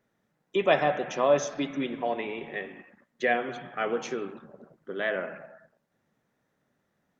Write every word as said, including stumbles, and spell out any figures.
If I had the choice between honey and jams, I would choose the latter.